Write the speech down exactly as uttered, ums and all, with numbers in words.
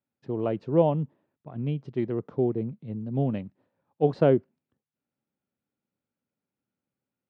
till later on, but I need to do the recording in the morning. Also,